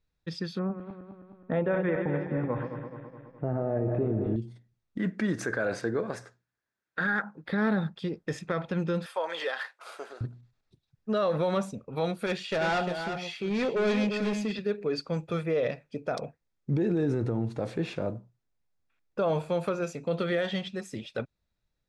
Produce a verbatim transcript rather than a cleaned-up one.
Preciso ainda ver como é esse negócio. Ah, entendi. E pizza, cara, você gosta? Ah, cara, que esse papo tá me dando fome já. Não, vamos assim. Vamos fechar no Fechar no sushi ou a sushi gente ou a decide gente... depois, quando tu vier, que tal? Beleza, então, tá fechado. Então, vamos fazer assim. Quando tu vier, a gente decide, tá?